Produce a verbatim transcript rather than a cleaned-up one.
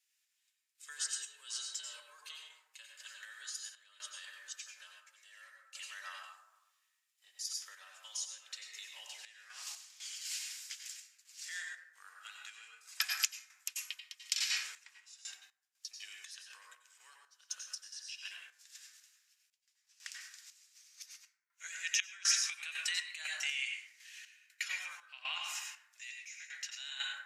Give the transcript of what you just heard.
First, it wasn't uh, working, got kind of nervous, then realized my air was turned up, and the air came right off. And so for it off, also had to take the alternator off. Here, we're undo it. It's new because I broke it before, so that's why it's nice and shiny. Alright, YouTubers, a quick update. Got the cover off. The trick to that